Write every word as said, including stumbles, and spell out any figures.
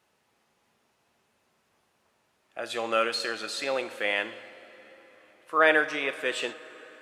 As you'll notice, there's a ceiling fan for energy efficient